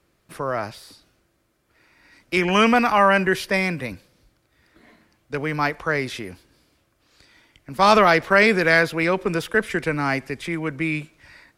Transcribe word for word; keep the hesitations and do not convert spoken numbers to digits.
for us. Illumine our understanding that we might praise you. And Father, I pray that as we open the Scripture tonight, that you would be